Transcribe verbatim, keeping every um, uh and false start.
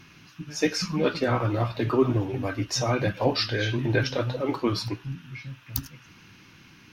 Sechshundert Jahre nach der Gründung war die Zahl der Baustellen in der Stadt am größten.